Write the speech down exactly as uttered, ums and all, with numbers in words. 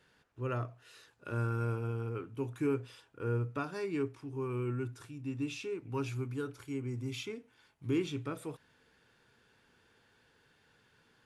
Voilà. Euh, donc, euh, euh, pareil pour euh, le tri des déchets. Moi, je veux bien trier mes déchets, mais j'ai pas forcément